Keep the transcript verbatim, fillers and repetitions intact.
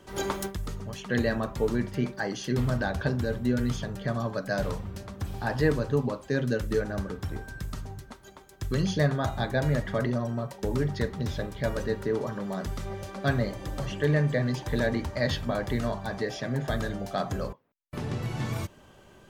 ઓસ્ટ્રેલિયામાં કોવિડથી આઈસીયુમાં દાખલ દર્દીઓની સંખ્યામાં વધારો. આજે વધુ બોતેર દર્દીઓના મૃત્યુ. ક્વીન્સલેન્ડમાં આગામી અઠવાડિયાઓમાં કોવિડ ચેપની સંખ્યા વધે તેવું અનુમાન. અને ઓસ્ટ્રેલિયન ટેનિસ ખેલાડી એશ બાર્ટીનો આજે સેમીફાઇનલ મુકાબલો.